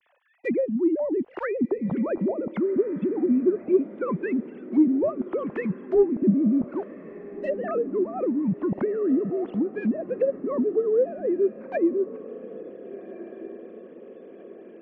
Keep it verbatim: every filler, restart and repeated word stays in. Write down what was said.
Because we only three things in like one of two ways. You know, we either hate something, we love something, or we can be neutral. And now there's a lot of room for variables within that, but that's normally where we're at. I either, I either